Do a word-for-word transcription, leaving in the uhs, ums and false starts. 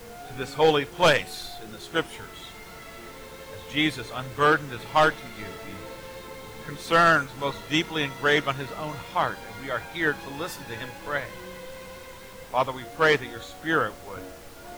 to this holy place in the Scriptures. As Jesus unburdened his heart to you, the concerns most deeply engraved on his own heart, and we are here to listen to him pray. Father, we pray that your Spirit would